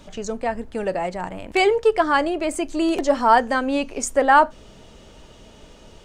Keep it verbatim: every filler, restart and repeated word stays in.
चीज़ों के आखिर क्यों लगाए जा रहे हैं। फिल्म की कहानी बेसिकली जहाद नामी एक इस्तिलाह